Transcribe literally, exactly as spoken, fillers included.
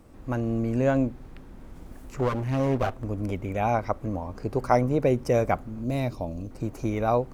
มันมีเรื่องชวนให้แบบหงุดหงิดอีกแล้วครับคุณหมอคือทุกครั้งที่ไปเจอกับแม่ของทีทีแล้ว